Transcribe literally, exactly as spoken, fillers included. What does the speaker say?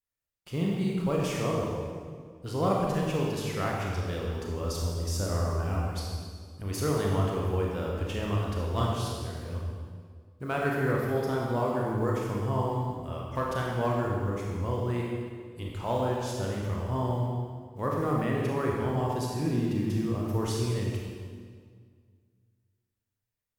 can be quite a struggle. There's a lot of potential distractions available to us when we set our own hours, and we certainly want to avoid the pajama until lunch scenario. No matter if you're a full-time blogger who works from home, a part-time blogger who works remotely, in college, studying from home, or if you're on mandatory home office duty due to unforeseen